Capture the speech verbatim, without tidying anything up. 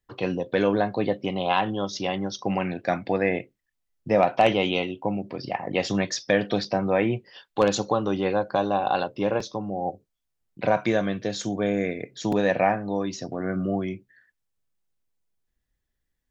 porque el de pelo blanco ya tiene años y años como en el campo de, de batalla y él como pues ya, ya es un experto estando ahí. Por eso cuando llega acá a la, a la Tierra es como rápidamente sube, sube de rango y se vuelve muy...